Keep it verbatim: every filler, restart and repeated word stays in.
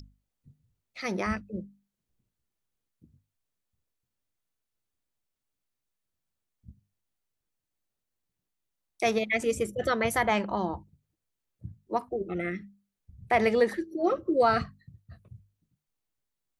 หายากอยู่แต่เยนาซิสซิสก็จะไม่แสดงออกว่ากลัวนะแต่ลึกๆคือกลัวกลัว